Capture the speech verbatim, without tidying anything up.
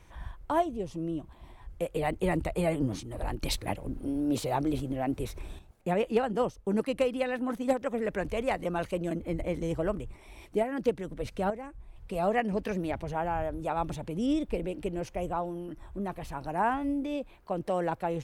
¡Ay, Dios mío! Eran, eran, eran unos ignorantes, claro, miserables ignorantes. Llevan dos, uno que caería en las morcillas, otro que se le plantearía de mal genio, en, en, le dijo el hombre. De ahora no te preocupes, que ahora, que ahora nosotros, mira, pues ahora ya vamos a pedir que, que nos caiga un, una casa grande, con toda la calle